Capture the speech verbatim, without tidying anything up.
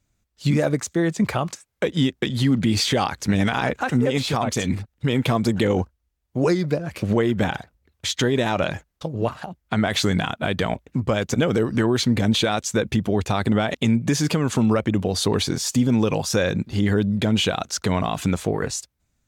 You have experience in Compton? Uh, you, you would be shocked, man. I, I me and shocked. Compton, me and Compton go way back, way back, straight out of. Oh, wow. I'm actually not. I don't. But no, there there were some gunshots that people were talking about. And this is coming from reputable sources. Stephen Little said he heard gunshots going off in the forest.